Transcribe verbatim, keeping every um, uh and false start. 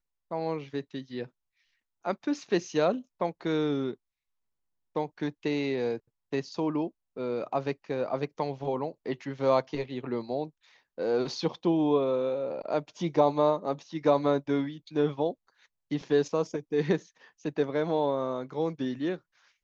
comment je vais te dire, un peu spécial tant que, tant que tu es, solo euh, avec, euh, avec ton volant et tu veux acquérir le monde. Euh, surtout euh, un petit gamin, un petit gamin de huit neuf ans qui fait ça, c'était, c'était vraiment un grand délire.